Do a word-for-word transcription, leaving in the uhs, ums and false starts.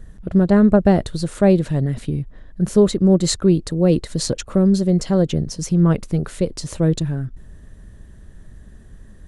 but Madame Babette was afraid of her nephew, and thought it more discreet to wait for such crumbs of intelligence as he might think fit to throw to her.